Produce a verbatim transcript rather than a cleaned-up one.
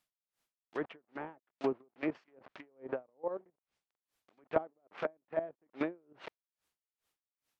Richard Mack was with me, C S P O A dot org. And we talked about fantastic news